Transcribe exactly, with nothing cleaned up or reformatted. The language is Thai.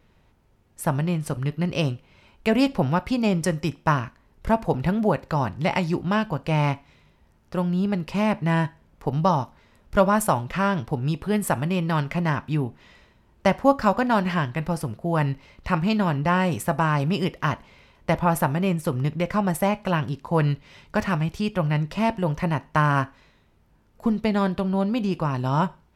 สามเณรสมนึกนั่นเองแกเรียกผมว่าพี่เนนจนติดปากเพราะผมทั้งบวชก่อนและอายุมากกว่าแกตรงนี้มันแคบนะผมบอกเพราะว่าสองข้างผมมีเพื่อนสามเณรนอนขนาบอยู่แต่พวกเขาก็นอนห่างกันพอสมควรทำให้นอนได้สบายไม่อึดอัดแต่พอสามเณรสมนึกได้เข้ามาแทรกกลางอีกคนก็ทำให้ที่ตรงนั้นแคบลงถนัดตาคุณไปนอนตรงโน้นไม่ดีกว่าเหรอ